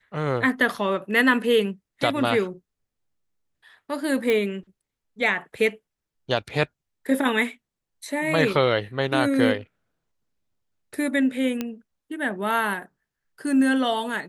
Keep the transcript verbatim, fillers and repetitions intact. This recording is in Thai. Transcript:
เอออ่ะแต่ขอแบบแนะนำเพลงให้จัดมาคุณฟิลก็คือเพลงหยาดเพชรหยาดเพชรเคยฟังไหมใช่ไม่เคยไม่คือน่าเคยคือเป็นเพลงที่แบบว่าคือเนื้อร้องอ่ะ